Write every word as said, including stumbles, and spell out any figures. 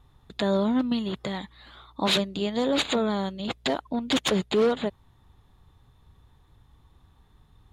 computadora militar o vendiendo a los protagonistas un dispositivo recreativo.